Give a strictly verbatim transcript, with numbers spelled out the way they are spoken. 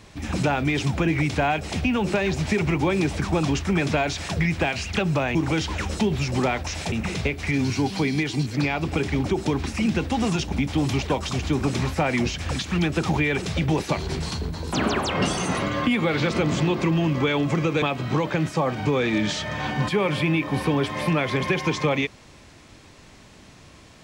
Dá mesmo para gritar e não tens de ter vergonha se quando o experimentares gritares também. Curvas todos os buracos. É que o jogo foi mesmo desenhado para que o teu corpo sinta todas as e todos os toques dos teus adversários. Experimenta correr e boa sorte. E agora já estamos noutro mundo. É um verdadeiro chamado Broken Sword dois. George e Nico são as personagens desta história.